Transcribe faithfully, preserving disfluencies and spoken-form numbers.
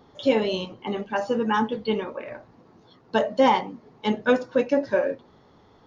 carrying an impressive amount of dinnerware. But then an earthquake occurred,